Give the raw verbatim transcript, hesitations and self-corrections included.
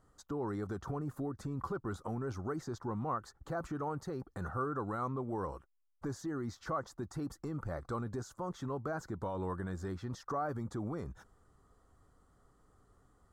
Story of the twenty fourteen Clippers owner's racist remarks captured on tape and heard around the world. The series charts the tape's impact on a dysfunctional basketball organization striving to win